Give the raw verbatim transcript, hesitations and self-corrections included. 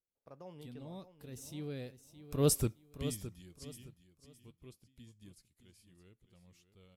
Продал мне кино. Кино красивое, просто, просто, просто, вот просто пиздецки красивое, потому что